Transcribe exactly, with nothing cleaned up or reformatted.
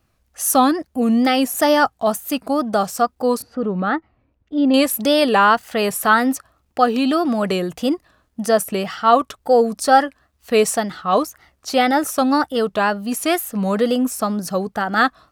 सन् उन्नाइस सय अस्सीको दशकको सुरुमा इनेस डे ला फ्रेसान्ज पहिलो मोडेल थिइन् जसले हाउट कोउचर फेसन हाउस, च्यानलसँग एउटा विशेष मोडलिङ सम्झौतामा